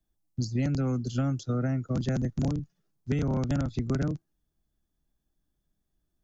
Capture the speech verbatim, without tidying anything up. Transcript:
Zwiędł drżącą ręką dziadek mój, wyjął ołowianą figurę